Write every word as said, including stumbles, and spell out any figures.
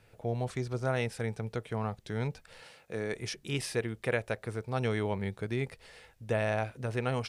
home office-ben az elején szerintem tök jónak tűnt, és észszerű keretek között nagyon jól működik, de, de azért nagyon